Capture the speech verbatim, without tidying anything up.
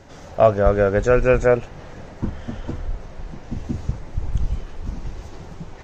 आगे आगे आगे चल चल चल।